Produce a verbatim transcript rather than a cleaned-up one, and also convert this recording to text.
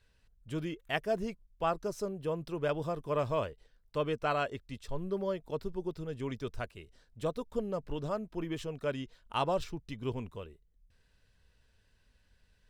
যদি একাধিক পার্কাসন যন্ত্র ব্যবহার করা হয়, তবে তারা একটি ছন্দময় কথোপকথনে জড়িত থাকে, যতক্ষণ না প্রধান পরিবেশনকারী আবার সুরটি গ্রহণ করে।